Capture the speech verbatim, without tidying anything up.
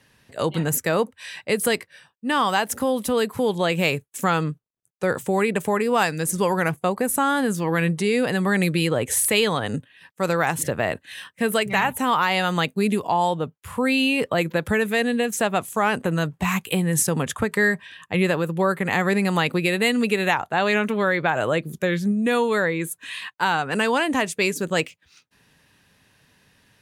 open yeah. the scope. It's like, no, that's cool. Totally cool. Like, hey, from forty to forty-one, this is what we're going to focus on. This is what we're going to do. And then we're going to be like sailing for the rest yeah. of it. Cause like, yeah. that's how I am. I'm like, we do all the pre, like the preventative stuff up front. Then the back end is so much quicker. I do that with work and everything. I'm like, we get it in, we get it out. That way we don't have to worry about it. Like there's no worries. Um, and I want to touch base with like,